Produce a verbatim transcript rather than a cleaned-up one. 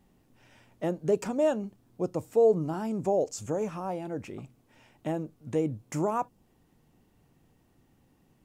And they come in with the full nine volts, very high energy, and they drop